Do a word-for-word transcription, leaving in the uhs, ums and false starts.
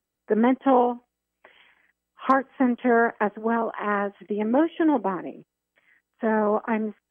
the mental heart center as well as the emotional body. So I'm